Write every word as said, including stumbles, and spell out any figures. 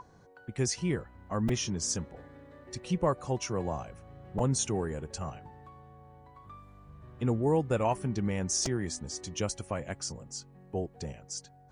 Because here, our mission is simple: to keep our culture alive, one story at a time. In a world that often demands seriousness to justify excellence, Bolt danced.